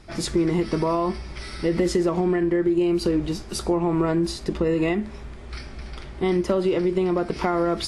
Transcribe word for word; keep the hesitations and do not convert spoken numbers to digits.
the screen to hit the ball. This is a home run derby game, so you just score home runs to play the game. And it tells you everything about the power-ups.